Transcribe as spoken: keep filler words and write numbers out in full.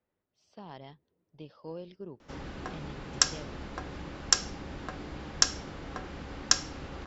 Sara dejó el grupo en el desierto.